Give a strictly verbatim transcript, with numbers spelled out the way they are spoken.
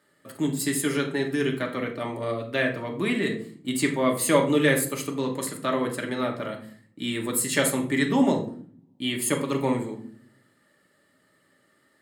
ткнуть все сюжетные дыры, которые там э, до этого были, и типа все обнуляется то, что было после второго Терминатора, и вот сейчас он передумал, и все по-другому.